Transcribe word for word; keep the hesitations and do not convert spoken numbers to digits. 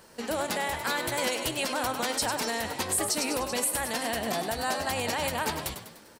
Donde ana inima mă ceamă să ce iubesc, la la la la la.